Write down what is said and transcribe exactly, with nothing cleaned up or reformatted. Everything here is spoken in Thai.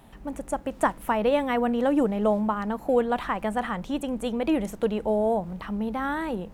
มันจะจะไปจัดไฟได้ยังไงวันนี้เราอยู่ในโรงพยาบาลนะคุณเราถ่ายกันสถานที่จริงๆไม่ได้อยู่ในสตูดิโอมันทำไม่ได้